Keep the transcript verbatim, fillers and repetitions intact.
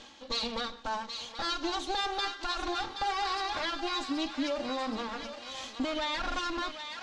me mata. Adiós mamá Carlota, adiós mi tierno amor de la rama.